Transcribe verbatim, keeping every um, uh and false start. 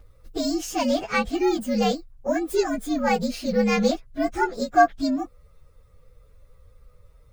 তেইশ সালের আঠেরোই জুলাই ওঞ্চি ওঞ্চি ওয়াদি শিরোনামের প্রথম এককটি মুক্তি